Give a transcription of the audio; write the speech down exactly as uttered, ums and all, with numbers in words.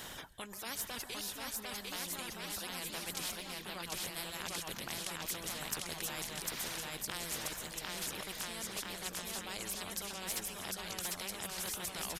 Und was darf ich, was darf ich in mein Leben bringen, damit ich überhaupt schneller abstimmen kann, zu begleiten, zu begleiten, also irritieren, mit ihrer verweisen und so weiter, also daran denken, dass man da auch